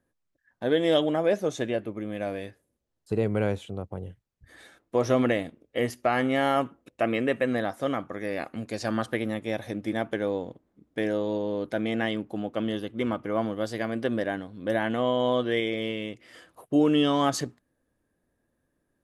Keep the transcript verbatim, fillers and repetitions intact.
¿Has venido alguna vez o sería tu primera vez? Sería mi primera vez yendo a España. Pues hombre, España también depende de la zona, porque aunque sea más pequeña que Argentina, pero, pero también hay como cambios de clima, pero vamos, básicamente en verano. Verano de junio a septiembre